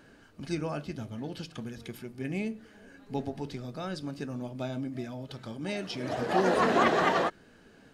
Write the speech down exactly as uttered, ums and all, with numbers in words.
אמרתי לי, לא, אל תדאג, אני לא רוצה שתקבל התקף לב בני, בוא בוא בוא תירגע, הזמנתי לנו ארבעה ימים ביערות הכרמל, שיהיה לך טוב.